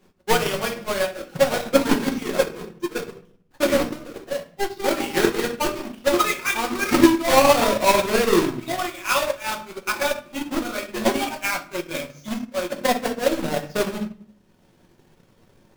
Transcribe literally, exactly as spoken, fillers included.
Woody, I'm waiting for you. Woody, you're, you're fucking killing. I'm really already. Going out after this. I have people that I can meet after this. Like, that's the thing, man. So,